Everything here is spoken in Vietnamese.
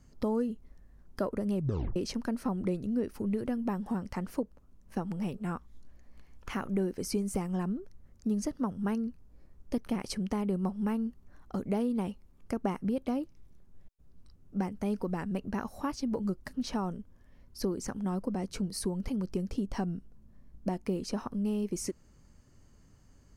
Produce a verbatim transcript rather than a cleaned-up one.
tôi. Cậu đã nghe bể trong căn phòng đầy những người phụ nữ đang bàng hoàng thán phục vào một ngày nọ. Thạo đời và duyên dáng lắm, nhưng rất mỏng manh. Tất cả chúng ta đều mỏng manh. Ở đây này, các bà biết đấy. Bàn tay của bà mạnh bạo khoát trên bộ ngực căng tròn, rồi giọng nói của bà trùng xuống thành một tiếng thì thầm. Bà kể cho họ nghe về sự